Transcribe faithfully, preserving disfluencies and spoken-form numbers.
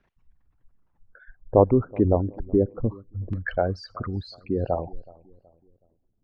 Dadurch gelangt Berkach in den Kreis Groß-Gerau.